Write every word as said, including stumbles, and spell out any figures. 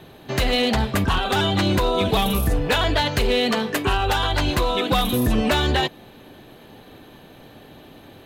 tena abani bo igwa mukundanda tena abani bo igwa mukundanda